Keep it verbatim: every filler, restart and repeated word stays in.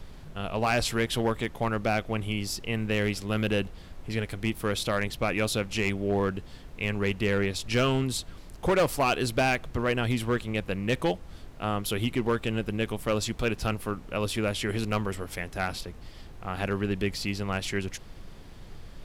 Uh, Elias Ricks will work at cornerback. When he's in there, he's limited. He's going to compete for a starting spot. You also have Jay Ward and Ray Darius Jones. Cordell Flott is back, but right now he's working at the nickel. Um, so he could work in at the nickel for L S U. Played a ton for L S U last year. His numbers were fantastic. Uh, had a really big season last year as a tr-